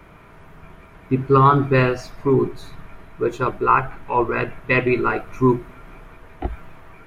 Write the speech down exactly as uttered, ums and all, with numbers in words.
The plant bears fruits which are black or red berry-like drupe.